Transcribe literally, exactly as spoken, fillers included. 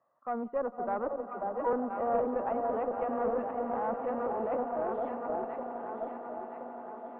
Ich freue mich sehr, dass du da bist. Und äh, ich würde eigentlich direkt gerne mal wissen, äh, fährst du elektrisch?